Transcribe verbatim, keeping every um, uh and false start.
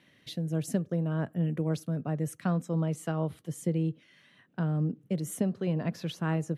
Are simply not an endorsement by this council, myself, the city. Um, it is simply an exercise of